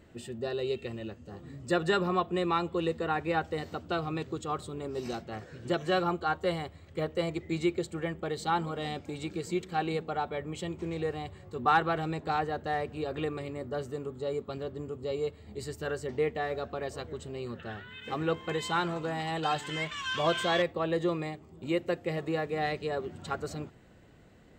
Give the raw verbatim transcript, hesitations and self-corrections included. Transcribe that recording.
विश्वविद्यालय ये कहने लगता है। जब जब हम अपने मांग को लेकर आगे आते हैं तब तक हमें कुछ और सुनने मिल जाता है। जब जब हम आते हैं कहते हैं कि पीजी के स्टूडेंट परेशान हो रहे हैं, पीजी की सीट खाली है पर आप एडमिशन क्यों नहीं ले रहे हैं, तो बार बार हमें कहा जाता है कि अगले महीने दस दिन रुक जाइए, पंद्रह दिन रुक जाइए, इस तरह से डेट आएगा, पर ऐसा कुछ नहीं होता है। हम लोग परेशान हो गए हैं। लास्ट में बहुत सारे कॉलेजों में ये तक कह दिया गया है कि अब छात्र संघ